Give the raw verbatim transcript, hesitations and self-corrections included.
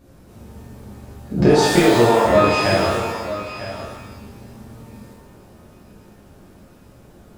This feels a lot like hell.